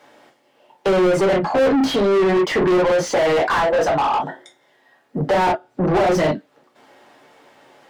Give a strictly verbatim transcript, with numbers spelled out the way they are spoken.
Is it important to you to be able to say, I was a mom? That wasn't